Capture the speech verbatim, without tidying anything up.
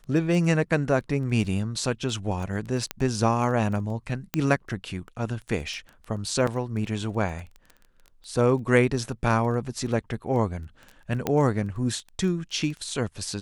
Living in a conducting medium such as water, this bizarre animal can electrocute other fish from several meters away. So great is the power of its electric organ, an organ whose two chief surfaces